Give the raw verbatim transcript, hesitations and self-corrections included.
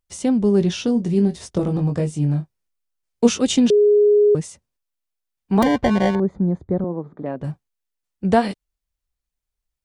Всем было решил двинуть в сторону магазина. Уж очень ж***лась. Мама понравилась мне с первого взгляда. Да,